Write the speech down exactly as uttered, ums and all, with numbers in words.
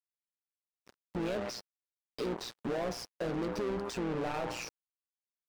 Yet it was a little too large